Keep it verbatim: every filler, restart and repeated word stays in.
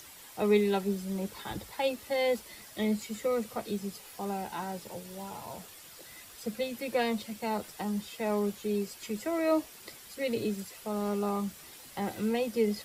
I really love using the patterned papers, and the tutorial is quite easy to follow as well. So please do go and check out um, Cheryl G's tutorial. It's really easy to follow along. Uh, I may do this